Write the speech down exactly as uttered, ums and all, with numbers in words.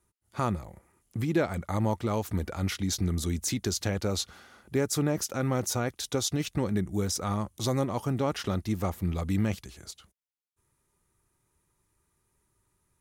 Hanau. Wieder ein Amoklauf mit anschließendem Suizid des Täters, der zunächst einmal zeigt, dass nicht nur in den U S A, sondern auch in Deutschland die Waffenlobby mächtig ist.